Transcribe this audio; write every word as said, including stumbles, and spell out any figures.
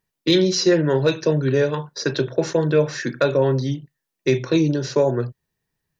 Initialement rectangulaire, cette profondeur fut agrandie et prit une forme.